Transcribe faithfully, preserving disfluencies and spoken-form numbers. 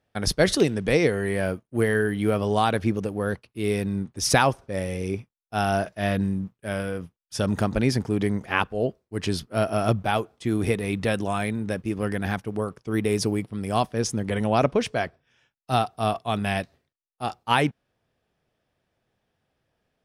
And especially in the Bay Area, where you have a lot of people that work in the South Bay, uh, and uh, some companies, including Apple, which is uh, about to hit a deadline that people are going to have to work three days a week from the office, and they're getting a lot of pushback uh, uh, on that. Uh, I